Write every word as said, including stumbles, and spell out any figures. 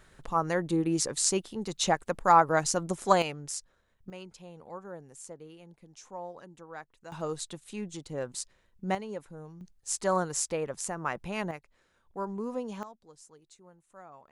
upon their duties of seeking to check the progress of the flames, maintain order in the city, and control and direct the host of fugitives, many of whom, still in a state of semi-panic, were moving helplessly to and fro.